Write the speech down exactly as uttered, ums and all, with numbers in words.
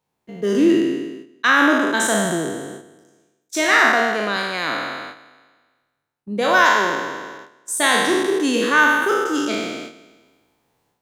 de rue Amadou Assane Ndoye cena bange ma ñaawo ndewaɗo sa juppiti ha fotti en